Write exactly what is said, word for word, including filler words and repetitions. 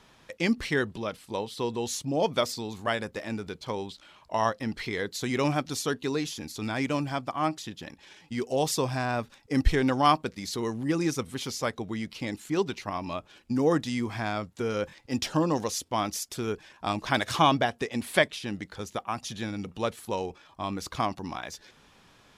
impaired blood flow. So those small vessels right at the end of the toes are impaired. So you don't have the circulation. So now you don't have the oxygen. You also have impaired neuropathy. So it really is a vicious cycle where you can't feel the trauma, nor do you have the internal response to um, kind of combat the infection because the oxygen and the blood flow um, is compromised.